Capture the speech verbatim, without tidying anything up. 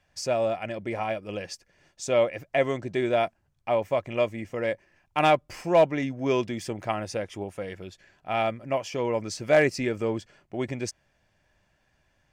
seller and it'll be high up the list. So if everyone could do that, I will fucking love you for it. And I probably will do some kind of sexual favors. Um, not sure on the severity of those, but we can just...